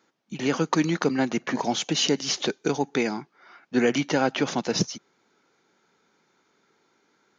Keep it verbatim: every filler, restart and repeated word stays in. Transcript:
Il est reconnu comme l'un des plus grands spécialistes européens de la littérature fantastique.